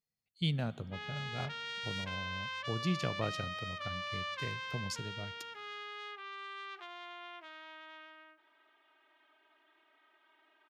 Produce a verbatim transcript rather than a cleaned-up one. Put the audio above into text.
いいなと思ったのが、このおじいちゃんおばあちゃんとの関係ってともすれば